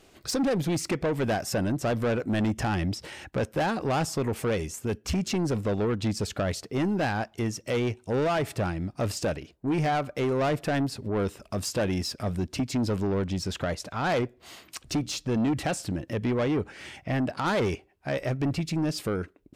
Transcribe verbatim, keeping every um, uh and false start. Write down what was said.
Sometimes we skip over that sentence. I've read it many times. But that last little phrase, the teachings of the Lord Jesus Christ, in that is a lifetime of study. We have a lifetime's worth of studies of the teachings of the Lord Jesus Christ. I teach the New Testament at B Y U, and I, I have been teaching this for